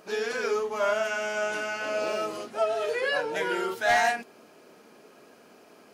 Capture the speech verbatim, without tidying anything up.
new world, a new fan.